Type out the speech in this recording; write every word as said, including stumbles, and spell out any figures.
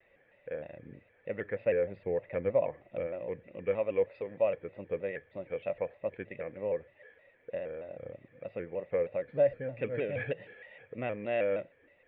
Jag brukar säga hur svårt kan det vara, och, och det har väl också varit ett sånt där begrepp som kanske har fastnat lite grann i vår, alltså i vår företagskultur. Men